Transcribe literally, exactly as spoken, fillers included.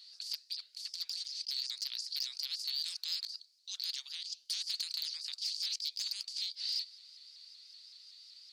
c'est bien, c'est pas le bridge qui les intéresse. Ce qui les intéresse, c'est l'impact, au-delà du bridge, de cette intelligence artificielle qui garantit